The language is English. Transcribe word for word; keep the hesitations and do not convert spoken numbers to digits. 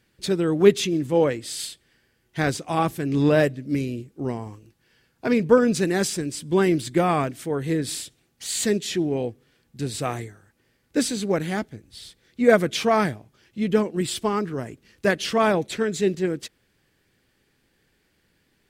to their witching voice has often led me wrong. I mean, Burns, in essence, blames God for his sensual desire. This is what happens. You have a trial. You don't respond right. That trial turns into a... T-